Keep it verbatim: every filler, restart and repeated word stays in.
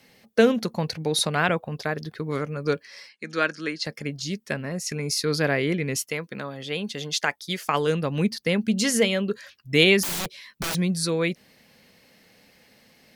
tanto contra o Bolsonaro, ao contrário do que o governador Eduardo Leite acredita, né? Silencioso era ele nesse tempo e não a gente. A gente está aqui falando há muito tempo e dizendo, desde dois mil e dezoito,